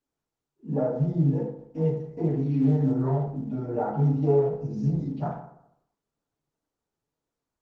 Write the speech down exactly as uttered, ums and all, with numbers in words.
La ville est érigée le long de la rivière Zilica.